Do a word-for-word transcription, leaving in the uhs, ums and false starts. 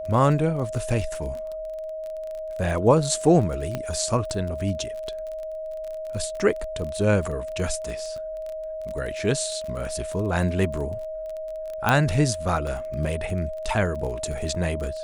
Commander of the Faithful, there was formerly a Sultan of Egypt, a strict observer of justice, gracious, merciful, and liberal, and his valour made him terrible to his neighbours.